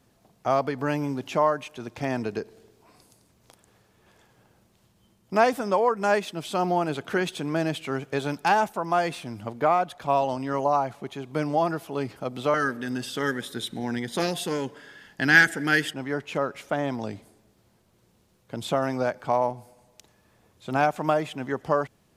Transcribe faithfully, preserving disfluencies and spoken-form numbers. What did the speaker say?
I'll be bringing the charge to the candidate. Nathan, the ordination of someone as a Christian minister is an affirmation of God's call on your life, which has been wonderfully observed in this service this morning. It's also an affirmation of your church family concerning that call. It's an affirmation of your personal